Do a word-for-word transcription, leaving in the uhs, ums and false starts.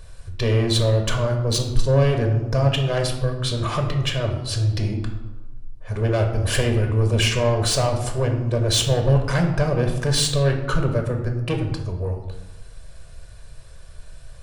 Days our time was employed in dodging icebergs and hunting channels in deep. Had we not been favored with a strong south wind and a small boat, I doubt if this story could have ever been given to the world.